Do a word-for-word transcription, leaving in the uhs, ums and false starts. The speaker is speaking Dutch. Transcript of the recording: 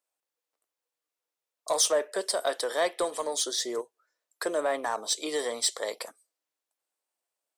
Als wij putten uit de rijkdom van onze ziel, kunnen wij namens iedereen spreken.